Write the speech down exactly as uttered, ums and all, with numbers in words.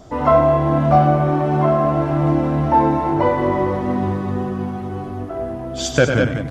Stepping.